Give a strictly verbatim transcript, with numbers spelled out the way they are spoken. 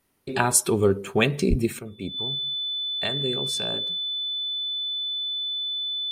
asked over twenty different people, and they all said